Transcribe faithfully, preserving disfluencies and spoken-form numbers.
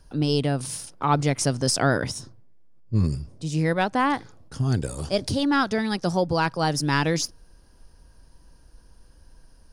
made of objects of this earth. Hmm. Did you hear about that? Kind of. It came out during like the whole Black Lives Matters